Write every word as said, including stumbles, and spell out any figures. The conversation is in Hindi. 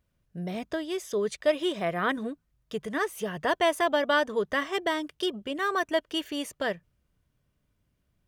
मैं तो ये सोचकर ही हैरान हूँ कितना ज़्यादा पैसा बर्बाद होता है बैंक की बिना मतलब की फीस पर।